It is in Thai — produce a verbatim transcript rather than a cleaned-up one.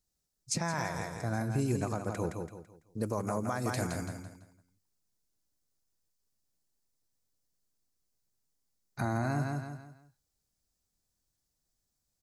ใช่ตอนนั้นพี่อยู่นครปฐมเดี๋ยวบอกนะว่าบ้านอยู่แถวนั้นอ่า